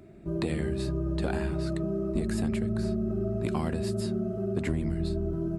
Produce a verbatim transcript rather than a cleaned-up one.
dares to ask the eccentrics, the artists, the dreamers,